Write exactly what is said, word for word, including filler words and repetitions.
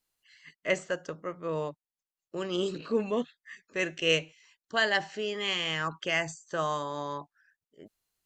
È stato proprio un incubo perché poi alla fine ho chiesto